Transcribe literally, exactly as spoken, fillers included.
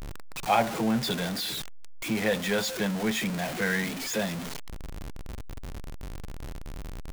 odd coincidence, he had just been wishing that very thing.